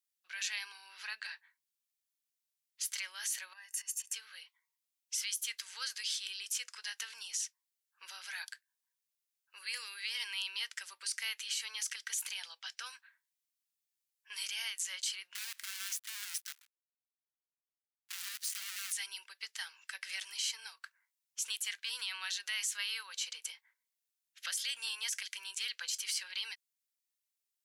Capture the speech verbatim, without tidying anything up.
воображаемого врага. Стрела срывается с тетивы, свистит в воздухе и летит куда-то вниз, во враг. Уилл уверенно и метко выпускает еще несколько стрел, а потом ныряет за очередной каменистый выступ. Боб следует за ним по пятам, как верный щенок, с нетерпением ожидая своей очереди. В последние несколько недель почти все время